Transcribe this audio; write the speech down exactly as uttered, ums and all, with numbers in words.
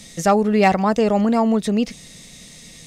Tezaurului armatei române au mulțumit